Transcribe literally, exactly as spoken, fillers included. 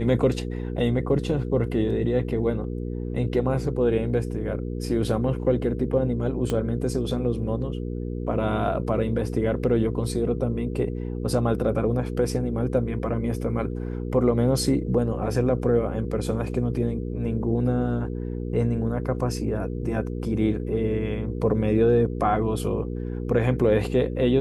Ahí me corcha, ahí me corchas porque yo diría que, bueno, ¿en qué más se podría investigar? Si usamos cualquier tipo de animal, usualmente se usan los monos para, para investigar, pero yo considero también que, o sea, maltratar una especie animal también para mí está mal. Por lo menos si, bueno, hacer la prueba en personas que no tienen ninguna, eh, ninguna capacidad de adquirir eh, por medio de pagos o, por ejemplo, es que ellos